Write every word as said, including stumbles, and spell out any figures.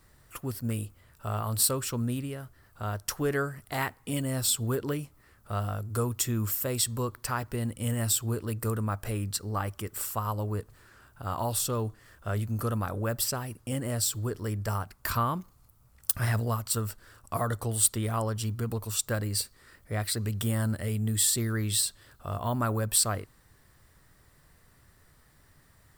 with me uh, on social media, uh, Twitter at N S Whitley. Uh, go to Facebook, type in N S Whitley, go to my page, like it, follow it. Uh, also, uh, you can go to my website, N S Whitley dot com. I have lots of articles, theology, biblical studies. I actually began a new series uh, on my website